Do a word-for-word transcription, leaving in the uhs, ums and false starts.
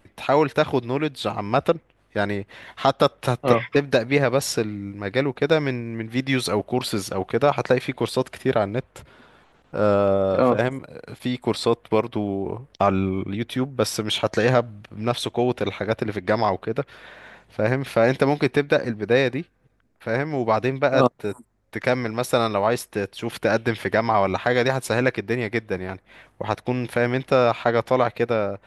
تحاول تاخد نوليدج عامة يعني، حتى ت- ت- اه. تبدأ بيها بس المجال وكده، من من فيديوز او كورسز او كده. هتلاقي في كورسات كتير على النت. آه اه. فاهم. في كورسات برضو على اليوتيوب، بس مش هتلاقيها بنفس قوة الحاجات اللي في الجامعة وكده. فاهم. فانت ممكن تبدأ البداية دي. فاهم. وبعدين بقى اه. ت- تكمل مثلا لو عايز ت- تشوف تقدم في جامعة ولا حاجة، دي هتسهلك الدنيا جدا يعني. وهتكون فاهم انت حاجة طالع كده